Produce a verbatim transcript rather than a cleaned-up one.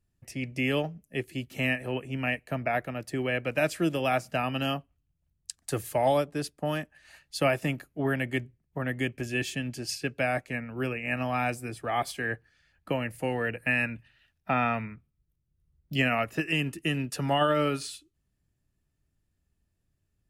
deal. If he can't, he'll, he might come back on a two-way, but that's really the last domino to fall at this point. So I think we're in a good we're in a good position to sit back and really analyze this roster going forward. And um, you know, in in tomorrow's